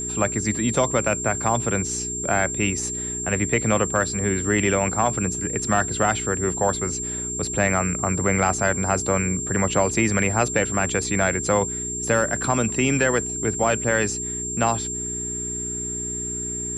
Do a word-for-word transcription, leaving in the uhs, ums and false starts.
Like, as you, you talk about that, that confidence uh, piece, and if you pick another person who's really low in confidence, it's Marcus Rashford, who of course was was playing on, on the wing last night and has done pretty much all season when he has played for Manchester United. So is there a common theme there with, with wide players not